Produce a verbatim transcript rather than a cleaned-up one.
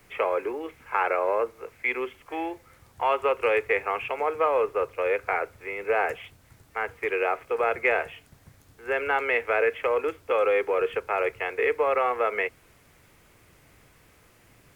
چالوس، هراز، فیروزکوه، آزادراه تهران شمال و آزادراه قزوین رشت. مسیر رفت و برگشت. ضمناً محور چالوس دارای بارش پراکنده باران و